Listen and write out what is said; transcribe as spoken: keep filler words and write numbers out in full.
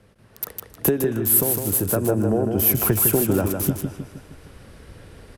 Tel est le sens de cet amendement de suppression de l'article